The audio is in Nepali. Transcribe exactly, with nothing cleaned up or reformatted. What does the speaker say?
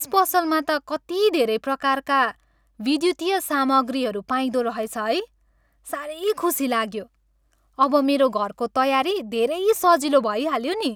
यस पसलमा त कति धेरै प्रकारका विद्युतीय सामग्रीहरू पाइँदो रहेछ है। साह्रै खुसी लाग्यो। अब मेरो घरको तयारी धेरै सजिलो भइहाल्यो नि।